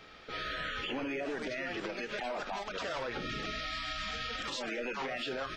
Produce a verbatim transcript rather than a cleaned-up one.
One of the other advantages of this helicopter. Momentarily. One of the other advantages.